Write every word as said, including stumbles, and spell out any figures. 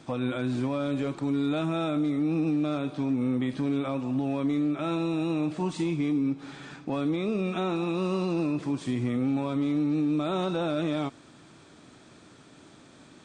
الأزواج كلها مما تنبت الأرض ومن أنفسهم ومن أنفسهم ومما لا يعلمون